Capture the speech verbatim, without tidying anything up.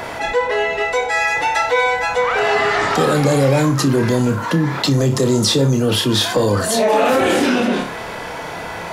Per andare avanti dobbiamo tutti mettere insieme i nostri sforzi.